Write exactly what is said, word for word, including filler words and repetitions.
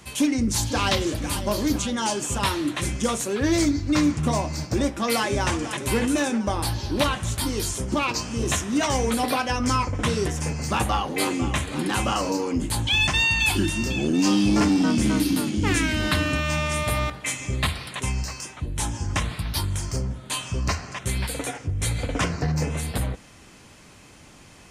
Killing style, original song. Just link Nico, Little Lion. Remember, watch this, pop this. Yo, nobody mock this. Babahoon, Nabahoon.